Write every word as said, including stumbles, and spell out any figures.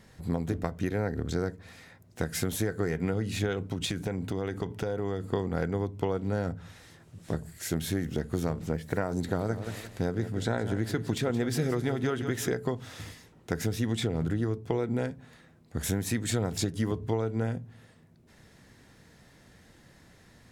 mám ty papíry, tak dobře, tak, tak jsem si jako jednoho šel půjčit ten, tu helikoptéru jako na jedno odpoledne a pak jsem si jako za, za čtrnáct dní říkal, tak to já bych možná, že bych se půjčil, mě by se hrozně hodilo, že bych si jako, tak jsem si ji půjčil na druhý odpoledne, pak jsem si ji půjčil na třetí odpoledne.